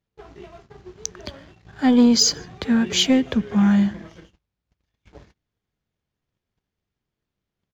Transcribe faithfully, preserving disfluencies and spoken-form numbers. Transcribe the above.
алиса ты вообще тупая